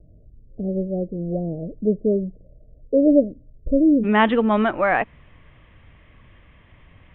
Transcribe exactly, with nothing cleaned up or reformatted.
I was like, wow, this was, it was a pretty magical moment where I